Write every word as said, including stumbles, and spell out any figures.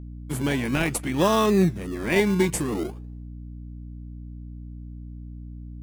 May your nights be long and your aim be true.